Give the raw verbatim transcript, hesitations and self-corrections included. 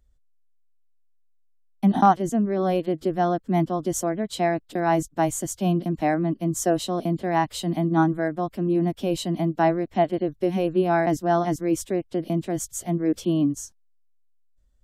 An autism-related developmental disorder characterized by sustained impairment in social interaction and nonverbal communication and by repetitive behavior as well as restricted interests and routines.